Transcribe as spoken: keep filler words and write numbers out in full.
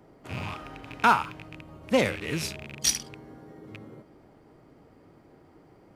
Ah, there it is.